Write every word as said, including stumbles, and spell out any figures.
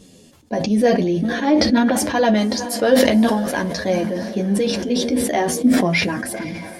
Bei dieser Gelegenheit nahm das Parlament zwölf Änderungsanträge hinsichtlich des ersten Vorschlags an.